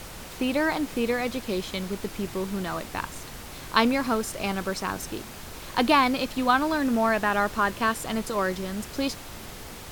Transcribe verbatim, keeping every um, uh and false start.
Theater and theater education with the people who know it best. I'm your host, Anna Bursowski. Again, if you want to learn more about our podcast and its origins, please